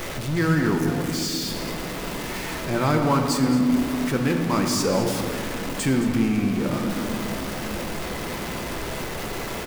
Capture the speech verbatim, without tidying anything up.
hear your voice. And I want to commit myself to be uh,